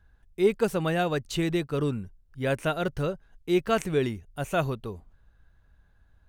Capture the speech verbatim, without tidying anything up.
एकसमयावच्छेदेकरून याचा अर्थ एकाच वेळी असा होतो.